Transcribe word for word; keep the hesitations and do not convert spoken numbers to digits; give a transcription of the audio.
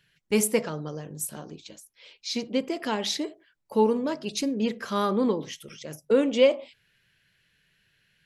destek almalarını sağlayacağız. Şiddete karşı korunmak için bir kanun oluşturacağız. Önce